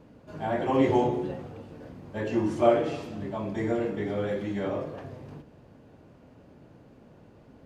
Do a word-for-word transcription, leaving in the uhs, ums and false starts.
And I can only hope that you flourish and become bigger and bigger every year.